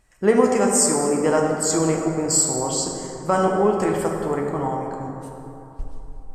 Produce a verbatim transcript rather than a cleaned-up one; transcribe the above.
Le motivazioni dell'adozione open source vanno oltre il fattore economico.